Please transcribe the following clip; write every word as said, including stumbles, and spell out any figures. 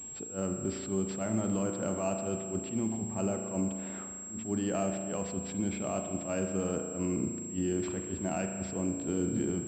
äh, bis zu zweihundert Leute erwartet, wo Tino Kruppalla kommt, wo die AfD auf so zynische Art und Weise ähm, die schrecklichen Ereignisse und äh, die